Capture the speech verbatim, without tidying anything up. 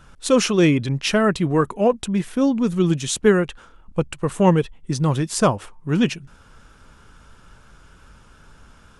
Social aid and charity work ought to be filled with religious spirit, but to perform it is not itself religion.